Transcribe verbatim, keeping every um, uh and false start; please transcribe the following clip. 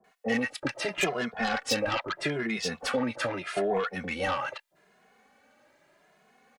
and its potential impacts and opportunities in twenty twenty-four and beyond.